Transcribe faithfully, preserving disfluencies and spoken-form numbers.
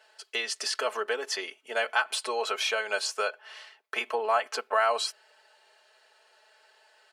is discoverability. You know, app stores have shown us that people like to browse